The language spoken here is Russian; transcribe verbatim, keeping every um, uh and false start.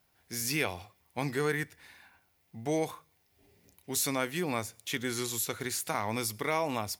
сделал. Он говорит, Бог усыновил нас через Иисуса Христа. Он избрал нас